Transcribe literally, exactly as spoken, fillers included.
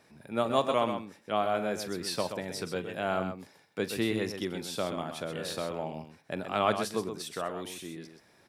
Not, not that I'm, you know, I know that's a really soft answer, but um, but she has given so much over so long, and, and I just look at the struggles she is.